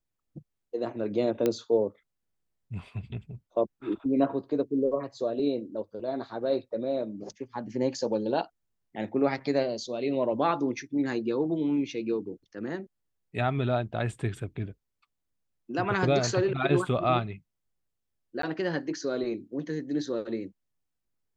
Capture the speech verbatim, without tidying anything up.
كده احنا رجعنا تاني صفار. طب تيجي ناخد كده كل واحد سؤالين، لو طلعنا حبايب تمام ونشوف حد فينا هيكسب ولا لا. يعني كل واحد كده سؤالين ورا بعض ونشوف مين هيجاوبهم ومين مش هيجاوبهم، تمام. يا عم لا، انت عايز تكسب كده. لا، ما انت انا هديك كده انت سؤالين كده لكل عايز واحد. توقعني. لا، انا كده هديك سؤالين وانت تديني سؤالين.